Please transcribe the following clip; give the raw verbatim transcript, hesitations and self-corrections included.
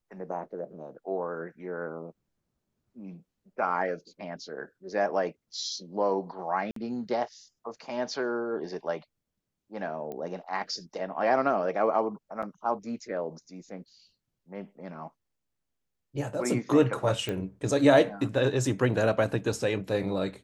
in the back of the head, or you're you die of cancer? Is that like slow grinding death of cancer? Is it like, you know, like an accidental? Like, I don't know. Like I, I would, I don't. How detailed do you think? Maybe you know. Yeah, What that's do a you good think of like? question. Because yeah, I, Yeah. as you bring that up, I think the same thing. Like